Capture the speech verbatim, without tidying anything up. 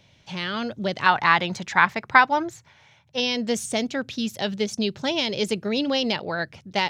town without adding to traffic problems. And the centerpiece of this new plan is a greenway network that